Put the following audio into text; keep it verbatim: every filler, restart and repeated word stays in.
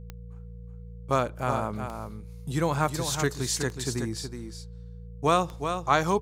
But um, um, you don't have you to don't strictly, have to strictly stick to these. Stick to these. Well, well, I hope